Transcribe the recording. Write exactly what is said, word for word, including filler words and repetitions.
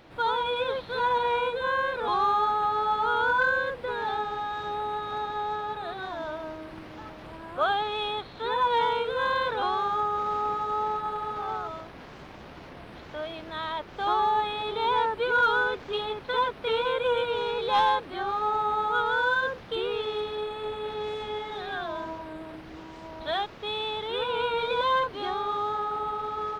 Чотири лебедки